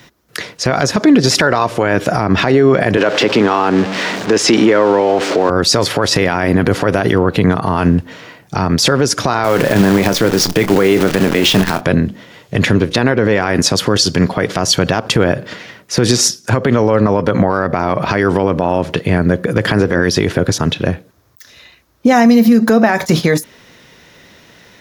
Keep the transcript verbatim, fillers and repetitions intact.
So I was hoping to just start off with um, how you ended up taking on the C E O role for Salesforce A I. And before that, you're working on um, Service Cloud. And then we had sort of this big wave of innovation happen in terms of generative A I, and Salesforce has been quite fast to adapt to it. So just hoping to learn a little bit more about how your role evolved and the, the kinds of areas that you focus on today. Yeah, I mean, if you go back to here,